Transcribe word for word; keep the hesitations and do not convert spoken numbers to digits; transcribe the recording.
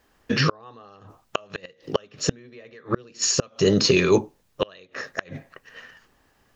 the drama of it. Like, it's a movie I get really sucked into. Like, I